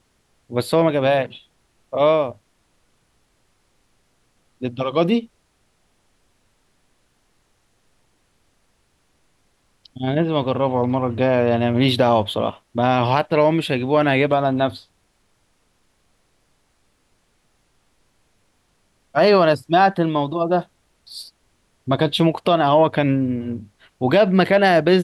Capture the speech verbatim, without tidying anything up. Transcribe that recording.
بس هو ما جابهاش. اه. للدرجه دي؟ انا لازم اجربه المره الجايه، يعني ماليش دعوه بصراحه، ما هو حتى لو هم مش هيجيبوه انا هجيبها انا لنفسي. ايوه انا سمعت الموضوع ده. ما كانش مقتنع، هو كان وجاب مكانها